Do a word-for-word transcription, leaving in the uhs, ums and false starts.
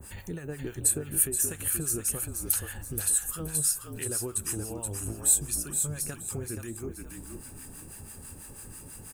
Et la dague de rituel fait sacrifice de sang. La souffrance et la voix du pouvoir vous subissez un à quatre points de dégâts.